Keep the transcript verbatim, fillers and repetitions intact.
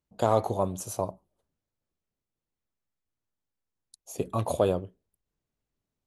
Karakoram, c'est ça. C'est incroyable.